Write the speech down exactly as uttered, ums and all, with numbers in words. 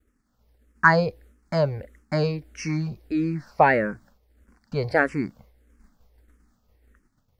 I M A G E fire 点下去。